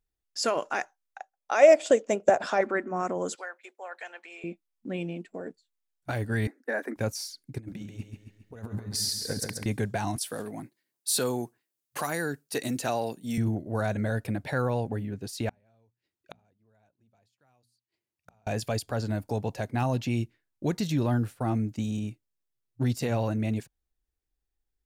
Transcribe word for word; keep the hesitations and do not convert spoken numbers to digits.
So I, I actually think that hybrid model is where people are going to be leaning towards. I agree. Yeah, I think that's going to be whatever it is. It's going to be a good balance for everyone. So prior to Intel, you were at American Apparel, where you were the C I O. Uh, you were at Levi Strauss uh, as vice president of global technology. What did you learn from the retail and manufacturing